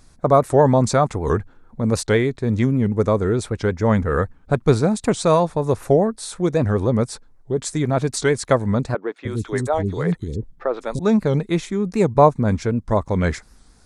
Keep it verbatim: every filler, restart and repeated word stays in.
About four months afterward, when the state, in union with others which had joined her, had possessed herself of the forts within her limits, which the United States government had refused to evacuate, President Lincoln issued the above-mentioned proclamation.